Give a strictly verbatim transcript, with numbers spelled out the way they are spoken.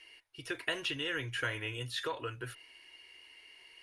He took engineering training in Scotland before